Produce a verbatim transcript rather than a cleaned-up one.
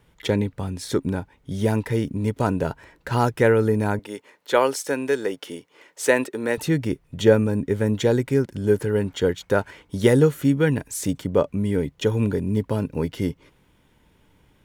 ꯆꯅꯤꯄꯥꯟ ꯁꯨꯞꯅ ꯌꯥꯡꯈꯩ ꯅꯤꯄꯥꯟꯗ ꯈꯥ ꯀꯦꯔꯣꯂꯤꯅꯥꯒꯤ ꯆꯥꯔꯜꯁꯇꯟꯗ ꯂꯩꯈꯤ꯫ ꯁꯦꯟꯠ ꯃꯦꯊ꯭ꯌꯨꯒꯤ ꯖꯔꯃꯟ ꯏꯚꯥꯟꯖꯦꯂꯤꯀꯦꯜ ꯂꯨꯊꯔꯟ ꯆꯔꯆꯇ ꯌꯦꯜꯂꯣ ꯐꯤꯚꯔꯅ ꯁꯤꯈꯤꯕ ꯃꯤꯑꯣꯏ ꯆꯍꯨꯝꯒ ꯅꯤꯄꯥꯟ ꯑꯣꯏꯈꯤ꯫